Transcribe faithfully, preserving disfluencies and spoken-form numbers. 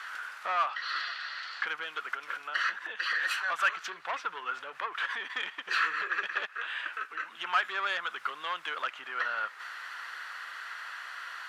Oh, could have aimed at the gun, couldn't I? I was like, it's impossible, there's no boat. You might be able to aim at the gun though and do it like you do in a...